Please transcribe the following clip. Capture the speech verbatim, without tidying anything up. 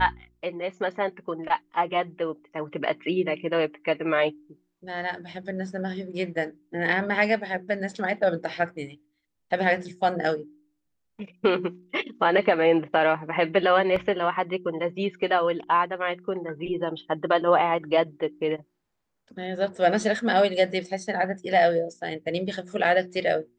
الناس مثلا تكون لا جد وبت- وتبقى تقيلة كده وهي بتتكلم معاكي؟ لا لا، بحب الناس دماغها خفيف جدا. انا اهم حاجه بحب الناس اللي معايا تبقى بتضحكني دي. بحب الحاجات الفن قوي. وانا كمان بصراحة بحب اللي هو الناس اللي هو حد يكون لذيذ كده والقعدة معاه تكون لذيذة، مش حد بقى اللي هو قاعد جد كده. بالظبط، تبقى ناس رخمه قوي بجد، بتحس ان القعده تقيله قوي اصلا، يعني التانيين بيخففوا القعده كتير قوي.